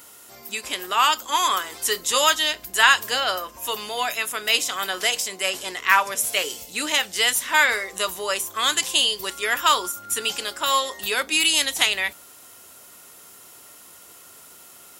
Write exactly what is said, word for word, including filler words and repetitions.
You can log on to georgia dot gov for more information on Election Day in our state. You have just heard the voice on the King with your host, Tamika Nicole, your beauty entertainer.